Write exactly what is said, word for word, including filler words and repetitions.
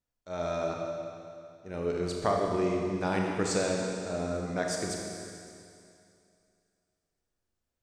Uh, you know, it was probably ninety percent uh, Mexicans